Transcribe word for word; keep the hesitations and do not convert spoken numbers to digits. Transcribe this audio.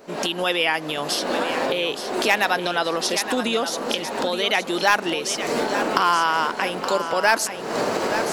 veintinueve años eh, que han abandonado los estudios, el poder ayudarles a, a incorporarse